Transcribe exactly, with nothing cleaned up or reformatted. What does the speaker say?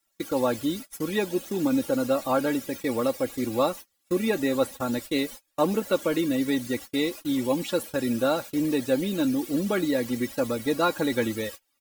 ವಾರ್ಷಿಕವಾಗಿ ಸುರ್ಯಗುತ್ತು ಮನೆತನದ ಆಡಳಿತಕ್ಕೆ ಒಳಪಟ್ಟಿರುವ ಸುರ್ಯ ದೇವಸ್ಥಾನಕ್ಕೆ ಅಮೃತಪಡಿ ನೈವೇದ್ಯಕ್ಕೆ ಈ ವಂಶಸ್ಥರಿಂದ ಹಿಂದೆ ಜಮೀನನ್ನು ಉಂಬಳಿಯಾಗಿ ಬಿಟ್ಟ ಬಗ್ಗೆ ದಾಖಲೆಗಳಿವೆ.